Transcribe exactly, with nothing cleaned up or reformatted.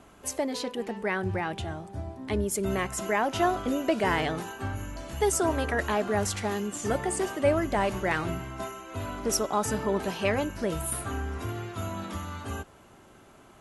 Let's finish it with a brown brow gel. I'm using MAC's Brow Gel in Beguile. This will make our eyebrow strands look as if they were dyed brown. This will also hold the hair in place.